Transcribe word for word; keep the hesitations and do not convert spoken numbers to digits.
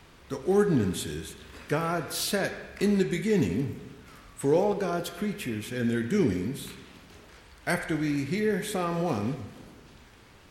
The ordinances God set in the beginning for all God's creatures and their doings, after we hear Psalm one,